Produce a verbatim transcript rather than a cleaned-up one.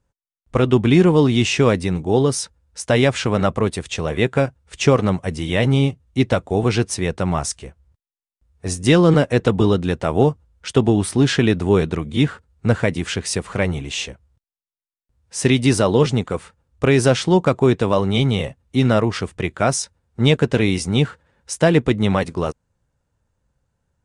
Продублировал еще один голос, стоявшего напротив человека в черном одеянии и такого же цвета маски. Сделано это было для того, чтобы услышали двое других, находившихся в хранилище. Среди заложников произошло какое-то волнение, и, нарушив приказ, некоторые из них стали поднимать глаза.